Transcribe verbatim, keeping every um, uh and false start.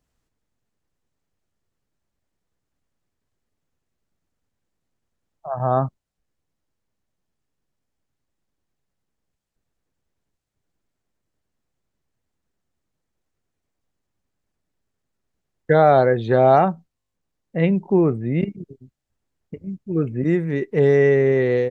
Aham. Cara, já, inclusive, inclusive,